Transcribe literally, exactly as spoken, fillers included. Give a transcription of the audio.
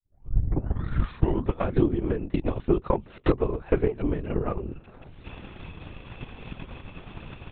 All the other women did not feel comfortable having a man around.